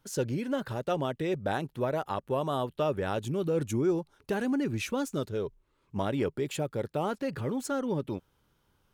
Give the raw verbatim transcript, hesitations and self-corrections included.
સગીરના ખાતા માટે બેંક દ્વારા આપવામાં આવતા વ્યાજનો દર જોયો ત્યારે મને વિશ્વાસ ન થયો. મારી અપેક્ષા કરતાં તે ઘણું સારું હતું.